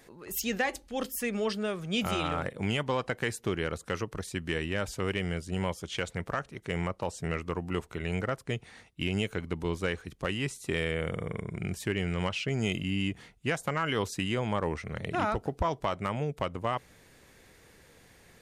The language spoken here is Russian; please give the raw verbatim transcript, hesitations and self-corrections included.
съедать порции можно в неделю. А, у меня была такая история, расскажу про себя. Я в свое время занимался частной практикой, мотался между Рублевкой и Ленинградской, и некогда было заехать поесть, все время на машине, и я останавливался и ел мороженое. Так. И покупал по одному, по два.